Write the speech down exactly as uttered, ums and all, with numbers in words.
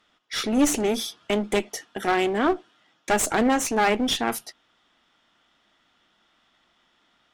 Schließlich entdeckt Rainer, dass Annas Leidenschaft